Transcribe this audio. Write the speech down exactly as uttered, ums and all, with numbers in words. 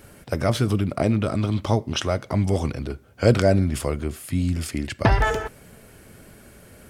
Da gab es ja so den ein oder anderen Paukenschlag am Wochenende. Hört rein in die Folge. Viel, viel Spaß.